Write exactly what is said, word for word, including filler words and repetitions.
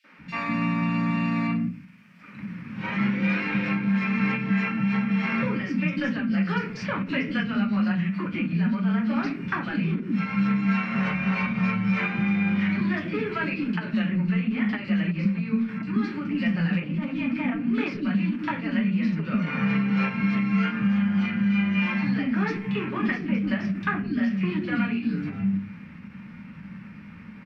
Lăsăm la cor, stop, lăsăm la moda. Coteghi la moda la cor, a Valin. L'estil Valin, al carrer Boqueria, a Galeries Viu, dues botigues de la Vella i encara més Valin a Galeries Turó. La cor i bones festes amb l'estil de Valin.